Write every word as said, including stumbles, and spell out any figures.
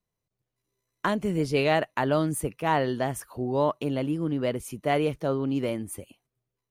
Antes de llegar al Once Caldas, jugó en la Liga Universitaria Estadounidense.